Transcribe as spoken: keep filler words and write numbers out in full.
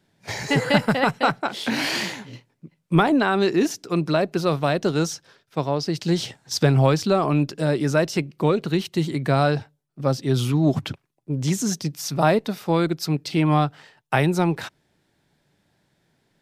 Mein Name ist und bleibt bis auf Weiteres voraussichtlich Sven Häusler und äh, ihr seid hier goldrichtig, egal was ihr sucht. Dies ist die zweite Folge zum Thema Einsamkeit.